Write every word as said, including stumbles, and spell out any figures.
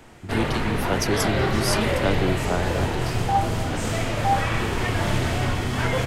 gebürtigen Französin Lucie Carrier verheiratet.